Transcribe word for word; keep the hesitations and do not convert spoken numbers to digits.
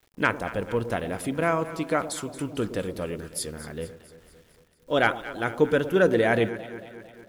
nata per portare la fibra ottica su tutto il territorio nazionale. Ora, la copertura delle aree